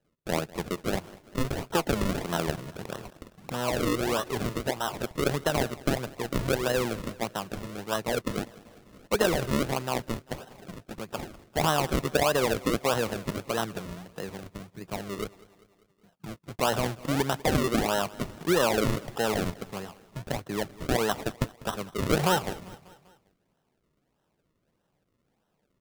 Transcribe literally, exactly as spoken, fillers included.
ja että tota, kokemuksena jännitetään. Mä oon ollut ja tota mä otettu ihan tänään tuonnettua, kun vielä eilenkin patantasin muuta aika opia. Edelleen kun mä saan nautinta, että vähän nautinta kuten edelleen kyllä pohjoisempi, mutta lämpimin, mutta ei se ole liikaa muu. Tai se on kylmä talvella ja yö oli kolmessa ja tahti jo poljasti tähän vähän.